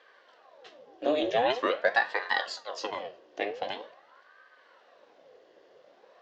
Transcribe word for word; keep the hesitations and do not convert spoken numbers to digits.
No injuries were reported for most incident, thankfully.